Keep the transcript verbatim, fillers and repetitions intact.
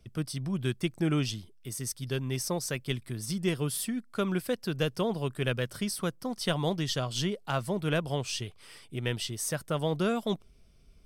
petits bouts de technologie. Et c'est ce qui donne naissance à quelques idées reçues, comme le fait d'attendre que la batterie soit entièrement déchargée avant de la brancher. Et même chez certains vendeurs, on